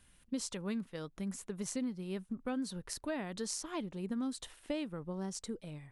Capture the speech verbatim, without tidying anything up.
Mister Wingfield thinks the vicinity of Brunswick Square decidedly the most favorable as to air.